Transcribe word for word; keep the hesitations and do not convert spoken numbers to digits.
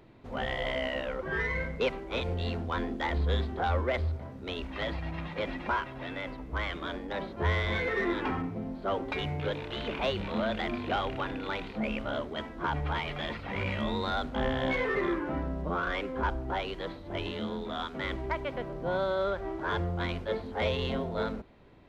Well, if anyone dashes to risk me fist, it's pop and it's wham, understand? So keep good behavior, that's your one lifesaver with Popeye the Sailor Man. Oh, I'm Popeye the Sailor Man. Popeye the Sailor Man.